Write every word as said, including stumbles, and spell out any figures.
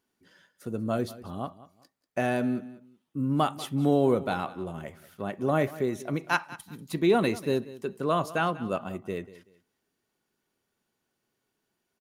for the most part, um, much more about life. Like life is, I mean, uh, to be honest, the, the, the last album that I did,